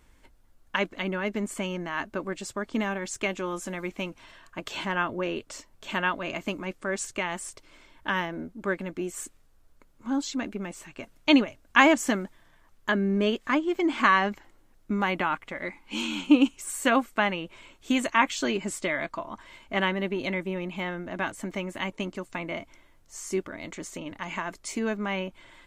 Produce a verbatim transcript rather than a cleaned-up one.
I, I know I've been saying that, but we're just working out our schedules and everything. I cannot wait. Cannot wait. I think my first guest, um, we're going to be, well, she might be my second. Anyway, I have some amazing, I even have my doctor. He's so funny. He's actually hysterical. And I'm going to be interviewing him about some things. I think you'll find it super interesting. I have two of my